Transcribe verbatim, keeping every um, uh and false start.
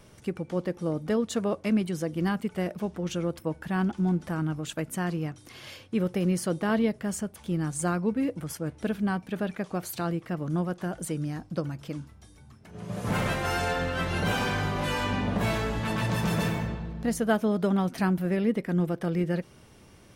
Ки по потекло од Делчево е меѓу загинатите во пожарот во Кран Монтана во Швајцарија. И во тенисот Дарија Касаткина загуби во својот прв надпревар како австралика во новата земја домакин. Председателот Доналд Трамп вели дека новата лидер